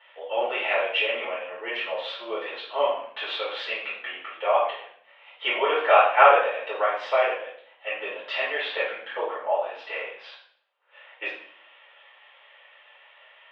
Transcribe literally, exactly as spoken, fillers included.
only had a genuine and original slew of his own to so sink and be adopted, he would have got out of it at the right side of it, and been a tender-stepping pilgrim all his days.